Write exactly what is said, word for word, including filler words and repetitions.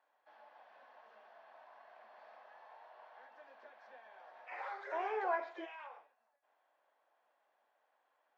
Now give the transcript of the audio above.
É, eu acho que